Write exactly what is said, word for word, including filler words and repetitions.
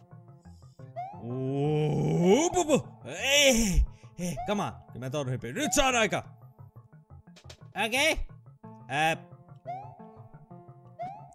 Oh, boo, boo. Hey, hey, come on. मैं तो पे रिच आ रहा है का. Okay. Uh.